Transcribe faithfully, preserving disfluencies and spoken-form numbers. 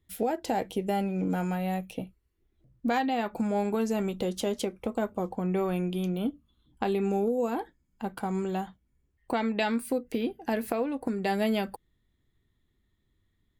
fuata akidhani ni mama yake. Baada ya kumuongoza mita chache kutoka kwa kondoo wengine, alimuua akamla. Kwa muda mfupi, alifaulu kumdanganya